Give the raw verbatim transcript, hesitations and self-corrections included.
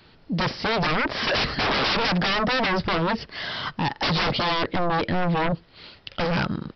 decisions have gone through those points, uh, as you'll hear in the interview. Um,